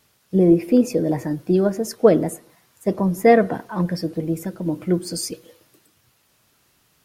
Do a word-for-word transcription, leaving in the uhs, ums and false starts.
El edificio de las antiguas escuelas se conserva aunque se utiliza como club social.